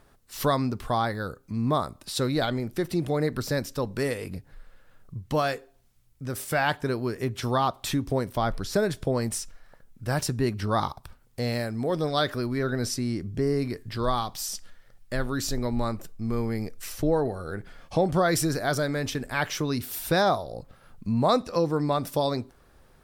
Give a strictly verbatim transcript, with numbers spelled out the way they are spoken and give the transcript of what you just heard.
from the prior month. So yeah, I mean, fifteen point eight percent still big, but the fact that it w- it dropped two point five percentage points, that's a big drop. And more than likely, we are going to see big drops every single month moving forward. Home prices, as I mentioned, actually fell month over month, falling